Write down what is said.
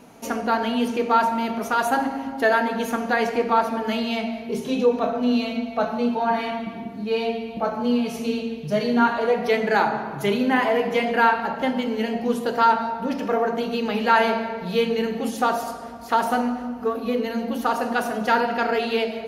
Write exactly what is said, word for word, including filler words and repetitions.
क्षमता नहीं है इसके पास में, प्रशासन चलाने की क्षमता इसके पास में नहीं है। इसकी जो पत्नी है, पत्नी कौन है? ये पत्नी है इसकी जरीना अलेक्जेंड्रा। जरीना अलेक्जेंड्रा अत्यंत निरंकुश तथा दुष्ट प्रवृत्ति की महिला है। ये निरंकुश शासन ये निरंकुश शासन का संचालन कर रही है।